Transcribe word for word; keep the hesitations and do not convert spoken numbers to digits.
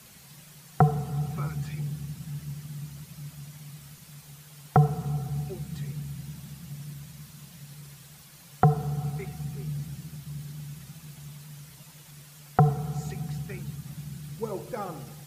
thirteen, fourteen, fifteen, sixteen. Well done.